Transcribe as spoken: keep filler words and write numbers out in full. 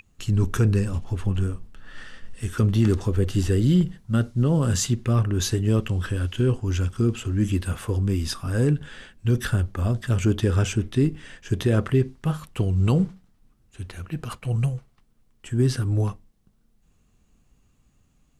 qui nous connaît en profondeur. Et comme dit le prophète Isaïe, « Maintenant, ainsi parle le Seigneur ton Créateur, ô Jacob, celui qui t'a formé Israël, ne crains pas, car je t'ai racheté, je t'ai appelé par ton nom, je t'ai appelé par ton nom, tu es à moi. »